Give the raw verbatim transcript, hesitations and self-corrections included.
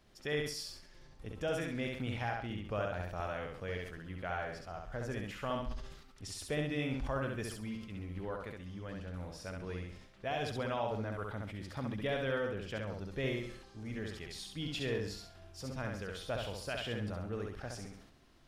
States. It doesn't make me happy, but I thought I would play it for you guys. Uh, President Trump is spending part of this week in New York at the U N General Assembly. That is when all the member countries come together. There's general debate. Leaders give speeches. Sometimes there are special sessions on really pressing